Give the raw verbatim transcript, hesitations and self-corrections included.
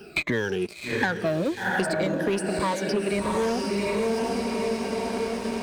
journey. Our goal is to increase the positivity in the world.